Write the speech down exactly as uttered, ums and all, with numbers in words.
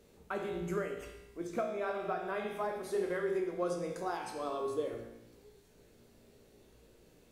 I didn't drink, which cut me out of about ninety-five percent of everything that wasn't in class while I was there.